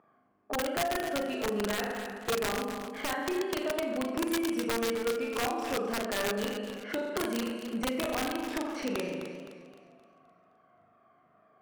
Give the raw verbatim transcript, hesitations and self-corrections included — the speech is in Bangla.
কলকাতার প্রতি অভিমান এবং শান্তিনিকেতনে বুদ্ধিজীবী জীবনের প্রতি কম শ্রদ্ধার কারণে সত্যজিৎ যেতে অনিচ্ছুক ছিলেন।